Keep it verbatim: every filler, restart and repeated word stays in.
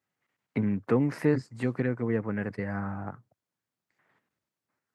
Entonces yo creo que voy a ponerte a,